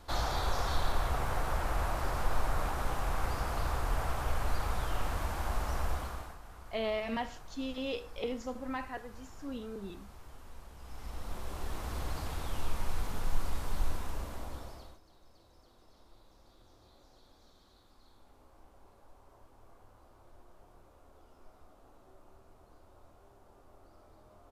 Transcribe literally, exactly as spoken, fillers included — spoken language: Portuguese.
É, mas que eles vão pra uma casa de swing.